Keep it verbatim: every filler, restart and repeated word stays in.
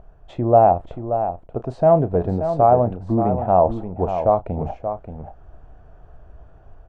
She laughed, she laughed, but the sound of it in the silent, brooding house was shocking.